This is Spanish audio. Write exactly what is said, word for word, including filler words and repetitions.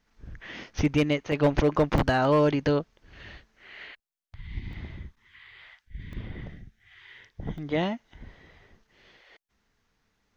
Si tiene, se compró un computador y todo. ¿Ya?